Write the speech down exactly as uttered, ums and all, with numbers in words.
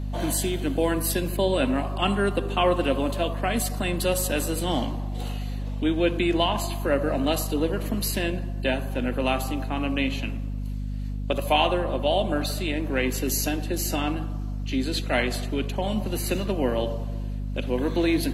conceived and born sinful and are under the power of the devil until Christ claims us as his own. We would be lost forever unless delivered from sin, death, and everlasting condemnation. But the Father of all mercy and grace has sent his Son, Jesus Christ, who atoned for the sin of the world, that whoever believes in